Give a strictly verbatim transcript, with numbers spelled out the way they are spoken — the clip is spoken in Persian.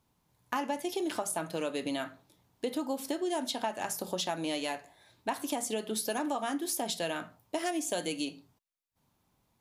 البته که میخواستم تو را ببینم. به تو گفته بودم چقدر از تو خوشم میآید. وقتی کسی را دوست دارم واقعا دوستش دارم. به همین سادگی.